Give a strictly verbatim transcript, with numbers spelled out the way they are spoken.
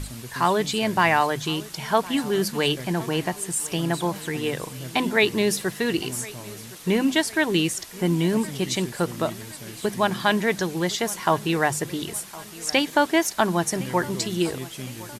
ecology and biology to help you lose weight in a way that's sustainable for you. And great news for foodies. Noom just released the Noom Kitchen Cookbook with one hundred delicious, healthy recipes. Stay focused on what's important to you